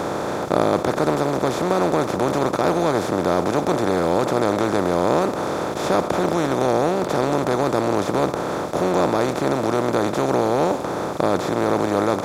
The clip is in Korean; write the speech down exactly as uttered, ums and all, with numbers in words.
어, 백화점 상품권 십만 원권을 기본적으로 깔고 가겠습니다. 무조건 드려요. 전화 연결되면 샵 팔구일공 장문 백 원 단문 오십 원 콩과 마이키는 무료입니다. 이쪽으로 어, 지금 여러분이 연락